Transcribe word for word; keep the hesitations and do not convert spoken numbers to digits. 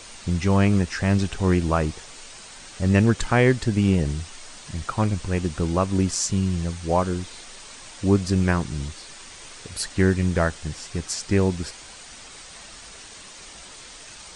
enjoying the transitory light, and then retired to the inn and contemplated the lovely scene of waters, woods, and mountains, obscured in darkness, yet still dis-